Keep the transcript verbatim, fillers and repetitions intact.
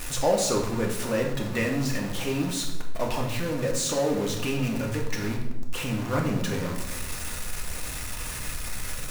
also who had fled to dens and caves, upon hearing that Saul was gaining a victory, came running to him.